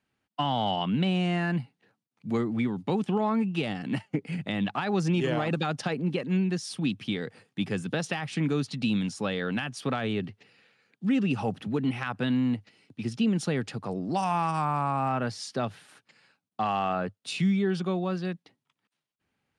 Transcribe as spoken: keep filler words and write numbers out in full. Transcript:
Aw, man. We're, we were both wrong again. And I wasn't even yeah. right about Titan getting this sweep here, because the best action goes to Demon Slayer, and that's what I had really hoped wouldn't happen, because Demon Slayer took a lot of stuff uh, two years ago, was it?